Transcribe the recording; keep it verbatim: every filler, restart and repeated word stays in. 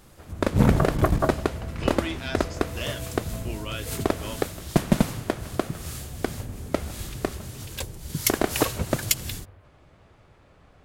Nobody asks them who rides with the golf.